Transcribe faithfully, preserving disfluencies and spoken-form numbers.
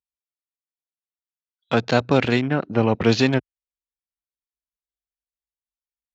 Etapa reina de la present